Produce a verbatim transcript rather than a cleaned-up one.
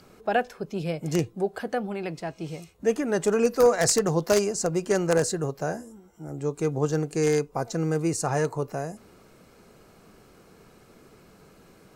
परत होती है जी, वो खत्म होने लग जाती है। देखिए नेचुरली तो एसिड होता ही है, सभी के अंदर एसिड होता है जो कि भोजन के पाचन में भी सहायक होता है।